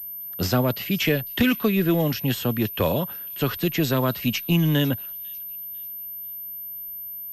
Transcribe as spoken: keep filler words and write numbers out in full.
Załatwicie tylko i wyłącznie sobie to, co chcecie załatwić innym,